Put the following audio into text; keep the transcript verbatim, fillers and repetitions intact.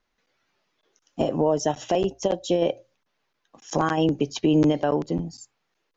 It was a fighter jet flying between the buildings.